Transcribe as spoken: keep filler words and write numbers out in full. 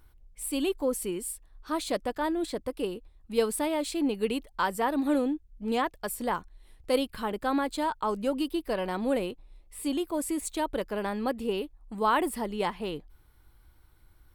Silicosis हा शतकानुशतके व्यवसायाशी निगडीत आजार म्हणून ज्ञात असला तरी खाणकामाच्या औद्योगिकीकरणामुळे सिलिकोसिसच्या प्रकरणांमध्ये वाढ झाली आहे.